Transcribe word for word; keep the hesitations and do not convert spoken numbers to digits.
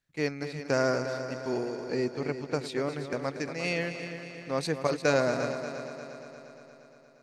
que necesitas, tipo, eh, tu reputación necesitas mantener, no hace falta